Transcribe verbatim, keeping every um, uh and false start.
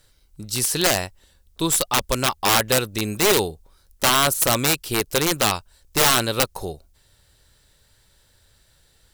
जिसलै तुस अपना आर्डर दिंदे ओ तां समें खेतरें दा ध्यान रक्खो।